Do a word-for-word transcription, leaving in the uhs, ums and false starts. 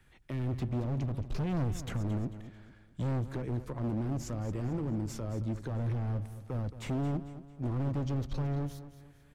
And to be eligible to play in this tournament, you've got, on the men's side and the women's side, you've got to have uh, two non-Indigenous players,